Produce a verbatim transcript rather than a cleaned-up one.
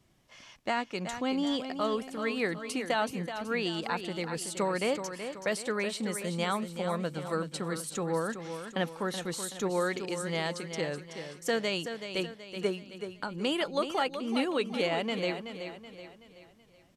Back in twenty oh three or two thousand three, after they restored it, restoration is the noun form of the verb to restore, and of course restored is an adjective. So they they they, they uh, made it look like new again, and they